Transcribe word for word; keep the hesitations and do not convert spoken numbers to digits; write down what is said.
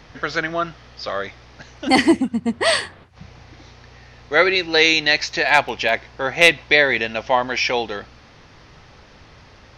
anyone? Sorry. Revity lay next to Applejack, her head buried in the farmer's shoulder.